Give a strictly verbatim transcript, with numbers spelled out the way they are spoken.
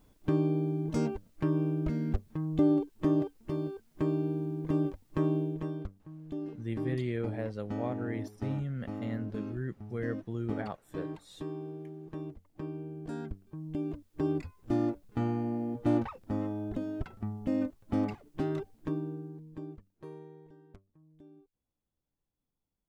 The video has a watery theme and the group wear blue outfits.